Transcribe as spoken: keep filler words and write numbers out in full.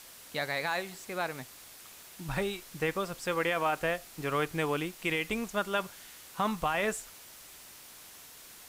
क्या कहेगा आयुष इसके बारे में? भाई देखो, सबसे बढ़िया बात है जो रोहित ने बोली कि रेटिंग्स मतलब हम बायस